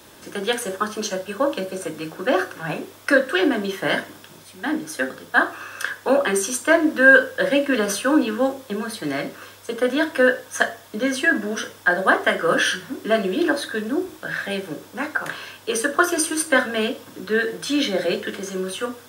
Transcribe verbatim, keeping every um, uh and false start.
c'est-à-dire que c'est Francine Shapiro qui a fait cette découverte, oui. que tous les mammifères, les humains bien sûr au départ, ont un système de régulation au niveau émotionnel. C'est-à-dire que ça, les yeux bougent à droite, à gauche, mm-hmm. la nuit lorsque nous rêvons. D'accord. Et ce processus permet de digérer toutes les émotions